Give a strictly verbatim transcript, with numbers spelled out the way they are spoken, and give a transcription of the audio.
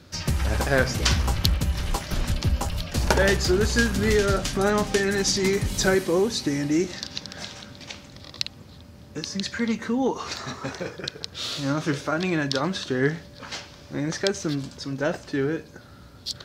Alright, so this is the uh, Final Fantasy Type O standee. This thing's pretty cool. You know, if you're finding it in a dumpster, I mean, it's got some, some depth to it.